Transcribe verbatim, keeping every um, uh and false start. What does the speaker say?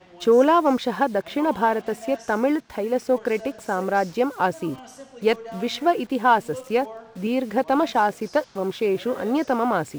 चोलावंशः दक्षिणभारतस्य तमिळ् थैलसोक्रेटिक् साम्राज्यम् आसीत्, यत् विश्व इतिहासस्य दीर्घतमशासित वंशेषु अन्यतमम् आसीत्।